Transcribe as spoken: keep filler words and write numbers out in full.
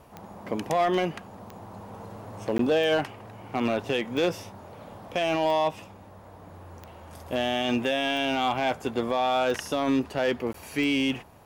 compartment. From there, I'm going to take this panel off, and then I'll have to devise some type of feed